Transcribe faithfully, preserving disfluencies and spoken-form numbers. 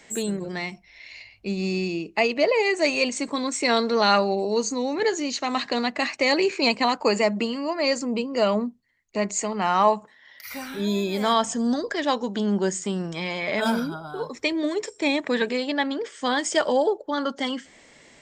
bingo, Sim. né? E aí, beleza, e eles ficam anunciando lá o- os números, a gente vai marcando a cartela, enfim, aquela coisa, é bingo mesmo, bingão tradicional. E, Cara! nossa, eu nunca jogo bingo assim, é, é muito, Aham. tem muito tempo, eu joguei na minha infância ou quando tem